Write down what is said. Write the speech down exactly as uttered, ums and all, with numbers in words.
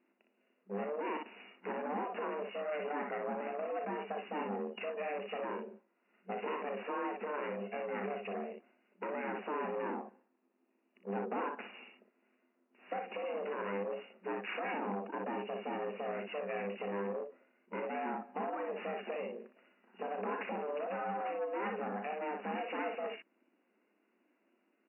Like that, and in all-time stories like it, when they leave us at seven, two games to none. It's happened five times in their history, and they are five nil. The Bucks, fifteen times, have trailed a best-of-seven series two games to none, and they are oh and fifteen. So the Bucks have literally never in their franchise's